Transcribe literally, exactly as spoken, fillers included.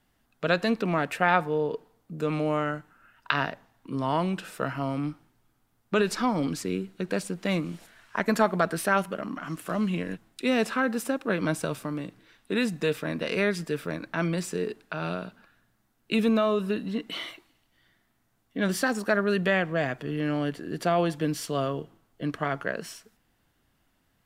But I think the more I traveled, the more I longed for home. But it's home, see? Like, that's the thing. I can talk about the South, but I'm, I'm from here. Yeah, it's hard to separate myself from it. It is different. The air's different. I miss it. Uh, even though, the, you know, the South has got a really bad rap. You know, it's, it's always been slow in progress.